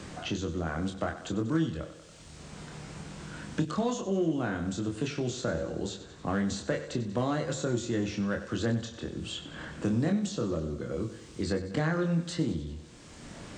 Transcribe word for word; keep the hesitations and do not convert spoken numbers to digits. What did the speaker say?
batches of lambs back to the breeder. Because all lambs at official sales are inspected by association representatives, the NEMSA logo is a guarantee